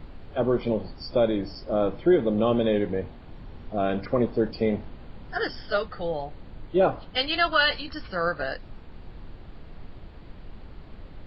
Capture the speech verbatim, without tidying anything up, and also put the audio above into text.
Aboriginal Studies. Uh, three of them nominated me uh, in twenty thirteen. That is so cool. Yeah. And you know what? You deserve it.